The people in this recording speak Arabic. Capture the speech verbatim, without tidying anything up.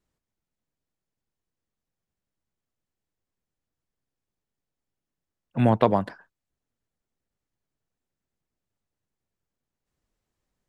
ما هو طبعا.